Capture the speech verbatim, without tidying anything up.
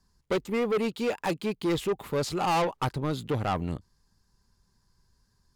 پٔتمہِ ؤرۍ یہِ کہِ اَکہِ کیسُک فٲصلہٕ آو اتھ منٛز دۄہراونہٕ۔